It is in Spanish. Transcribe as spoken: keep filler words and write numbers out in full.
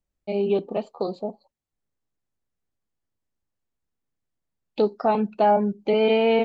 eh, y otras cosas. Tu cantante